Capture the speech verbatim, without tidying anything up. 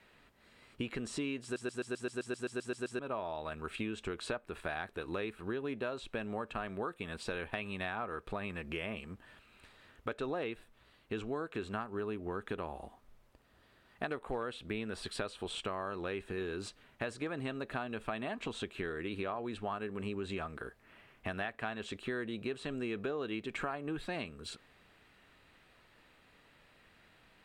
He concedes this, this, this, this, this, this, this, this, this at all and refused to accept the fact that Leif really does spend more time working instead of hanging out or playing a game. But to Leif, his work is not really work at all. And of course, being the successful star Leif is, has given him the kind of financial security he always wanted when he was younger. And that kind of security gives him the ability to try new things.